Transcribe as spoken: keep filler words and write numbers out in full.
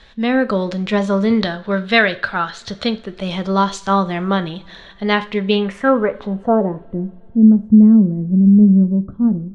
Marigold and Dressalinda were very cross to think that they had lost all their money, and after being so rich and sought after, they must now live in a miserable cottage.